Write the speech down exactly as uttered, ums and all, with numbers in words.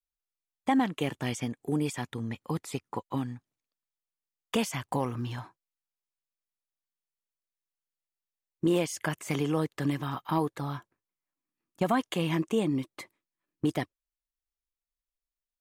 Tämänkertaisen unisatumme otsikko on Kesäkolmio. Mies katseli loittonevaa autoa, ja vaikkei hän tiennyt, mitä